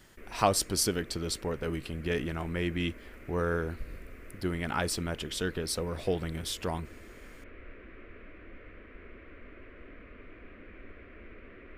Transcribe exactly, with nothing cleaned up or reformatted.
how specific to the sport that we can get. You know, maybe we're doing an isometric circuit, so we're holding a strong